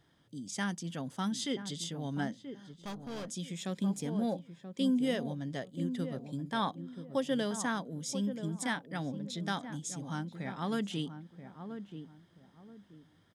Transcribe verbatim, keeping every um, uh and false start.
以下几种方式支持我们，包括继续收听节目、订阅我们的 YouTube 频道，或是留下五星评价，让我们知道你喜欢 Queerology。